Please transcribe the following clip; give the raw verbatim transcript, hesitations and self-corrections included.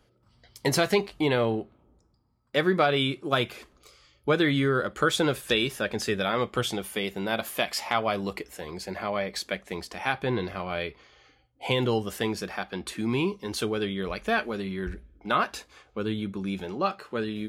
and so I think, you know, everybody, like, whether you're a person of faith, I can say that I'm a person of faith, and that affects how I look at things and how I expect things to happen and how I handle the things that happen to me. And so whether you're like that, whether you're not, whether you believe in luck, whether you